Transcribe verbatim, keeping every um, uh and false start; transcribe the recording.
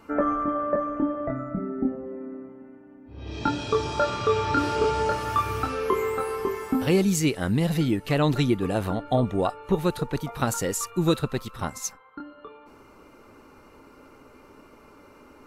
Réalisez un merveilleux calendrier de l'Avent en bois pour votre petite princesse ou votre petit prince.